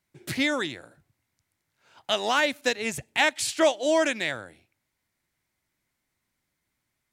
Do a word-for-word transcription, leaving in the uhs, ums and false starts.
superior, a life that is extraordinary.